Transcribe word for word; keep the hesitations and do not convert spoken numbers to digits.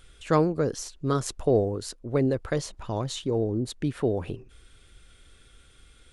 Strongest must pause when the precipice yawns before him.